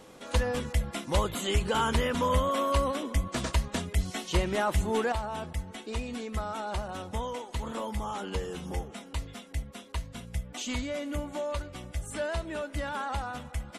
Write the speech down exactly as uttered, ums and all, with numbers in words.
Moțigane, mo, ce mi-a furat inima, mo, romale, mo, și ei nu vor să-mi o dea.